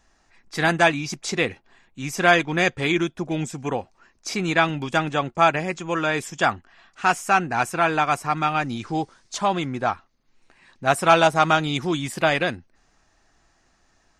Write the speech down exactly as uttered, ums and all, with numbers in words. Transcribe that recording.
지난달 이십칠일 이스라엘군의 베이루트 공수부로 친이랑 무장정파 헤즈볼라의 수장 하산 나스랄라가 사망한 이후 처음입니다. 나스랄라 사망 이후 이스라엘은